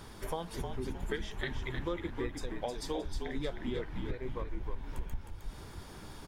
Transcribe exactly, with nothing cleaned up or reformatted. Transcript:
Forms include fish and invertebrates have also reappeared in the river.